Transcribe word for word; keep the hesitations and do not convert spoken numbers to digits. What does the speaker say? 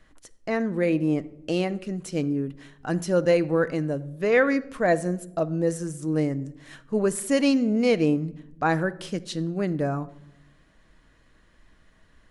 and radiant, Anne continued until they were in the very presence of Missus Lynde, who was sitting knitting by her kitchen window.